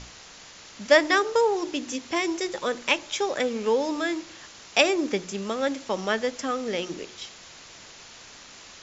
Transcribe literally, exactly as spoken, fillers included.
The number will be dependent on actual enrollment and the demand for mother tongue language.